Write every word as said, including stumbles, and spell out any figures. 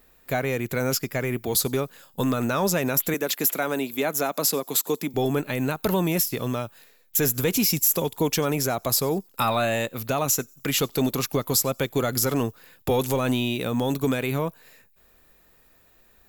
kariéry, trénerskej kariéry pôsobil. On má naozaj na striedačke strávených viac zápasov ako Scotty Bowman aj na prvom mieste. On má cez dvetisícsto odkoučovaných zápasov, ale v Dallase prišiel k tomu trošku ako slepé kura k zrnu po odvolaní Montgomeryho.